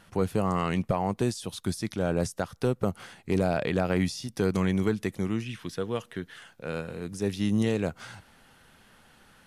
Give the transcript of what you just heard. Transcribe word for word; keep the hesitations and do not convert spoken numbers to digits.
On pourrait faire un, une parenthèse sur ce que c'est que la, la start-up et la, et la réussite dans les nouvelles technologies. Il faut savoir que euh, Xavier Niel